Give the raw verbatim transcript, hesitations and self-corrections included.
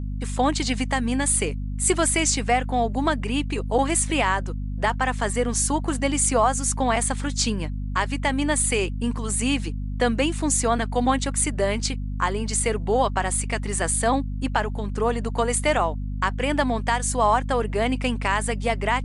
Fonte de vitamina C. Se você estiver com alguma gripe ou resfriado, dá para fazer uns sucos deliciosos com essa frutinha. A vitamina C, inclusive, também funciona como antioxidante, além de ser boa para a cicatrização e para o controle do colesterol. Aprenda a montar sua horta orgânica em casa. Guia grátis.